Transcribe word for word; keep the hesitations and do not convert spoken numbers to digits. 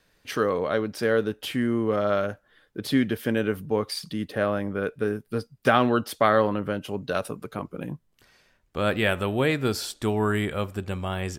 True, I would say are the two uh, the two definitive books detailing the, the the downward spiral and eventual death of the company. But yeah, the way the story of the demise